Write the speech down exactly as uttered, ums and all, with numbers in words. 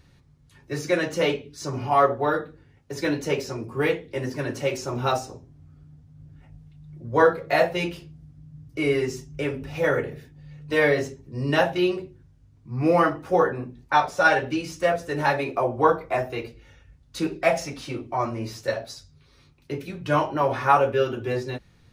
This is going to take some hard work. It's going to take some grit, and it's going to take some hustle. Work ethic is imperative. There is nothing more important outside of these steps than having a work ethic to execute on these steps. If you don't know how to build a business,